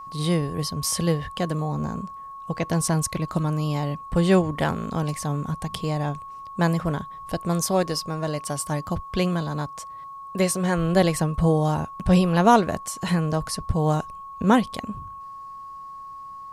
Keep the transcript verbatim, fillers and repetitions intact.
djur som slukade månen och att den sen skulle komma ner på jorden och liksom attackera människorna. För att man såg det som en väldigt så här, stark koppling mellan att det som hände liksom på, på himlavalvet hände också på marken.